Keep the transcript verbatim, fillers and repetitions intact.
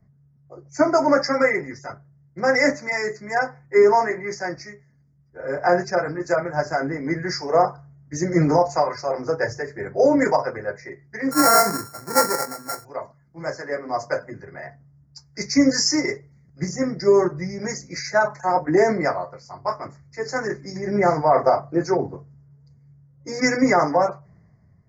Sən də buna kömək edirsən. Mən etməyə etməyə elan edirsən ki, Əli Kərimli, Cəmil Həsənli, Milli Şura bizim inqilab çağırışlarımıza dəstək verib. Olmuyor baxı belə bir şey. Birinci, mən bilirəm. Buna görə mən məcburam bu məsələyə münasibət bildirməyə. İkincisi, bizim gördüyümüz işə problem yaradırsan. Baxın, keçən il iyirmi yanvarda necə oldu? iyirmi yanvar